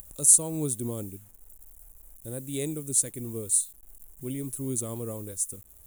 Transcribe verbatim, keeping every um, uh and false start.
A song was demanded, and at the end of the second verse, William threw his arm around Esther.